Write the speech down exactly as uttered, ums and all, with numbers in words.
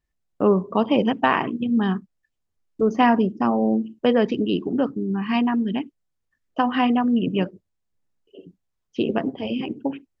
Ừ, có thể thất bại nhưng mà dù sao thì sau bây giờ chị nghỉ cũng được hai năm rồi đấy. Sau hai năm nghỉ việc chị vẫn thấy hạnh phúc.